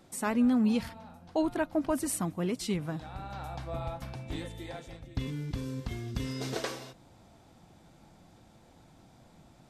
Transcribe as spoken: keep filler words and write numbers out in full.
pensar em não ir. Outra composição coletiva.